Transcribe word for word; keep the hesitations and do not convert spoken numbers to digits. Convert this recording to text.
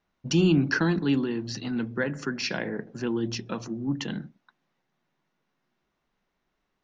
Dean currently lives in the Bedfordshire village of Wootton.